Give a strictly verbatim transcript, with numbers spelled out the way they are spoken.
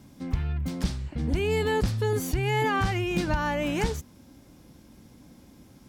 Livet pulserar i varje